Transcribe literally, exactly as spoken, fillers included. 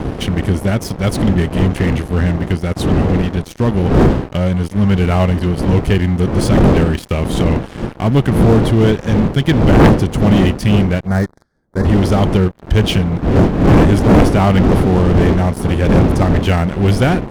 because that's that's going to be a game changer for him, because that's when, when he did struggle uh, in his limited outings. It was locating the, the secondary stuff. So I'm looking forward to it. And thinking back to twenty eighteen, that night that he was out there pitching his last outing before they announced that he had Tommy John, was that